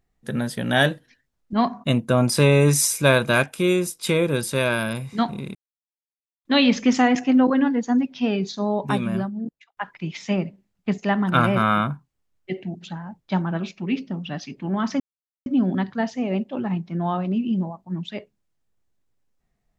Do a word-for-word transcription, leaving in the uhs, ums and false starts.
internacional. No, Entonces, la verdad que es chévere, o sea, no, eh, no, y es que sabes que es lo bueno, Alessandra, que eso ayuda dime. mucho a crecer, que es la manera de tú, Ajá, de tú, o sea, llamar a los turistas. O sea, si tú no haces ninguna clase de evento, la gente no va a venir y no va a conocer.